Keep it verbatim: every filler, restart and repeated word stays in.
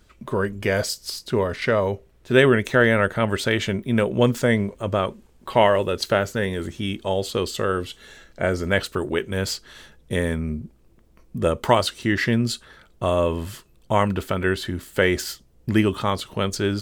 great guests to our show. Today we're going to carry on our conversation. You know, one thing about Carl that's fascinating is he also serves as an expert witness in the prosecutions of armed offenders who face legal consequences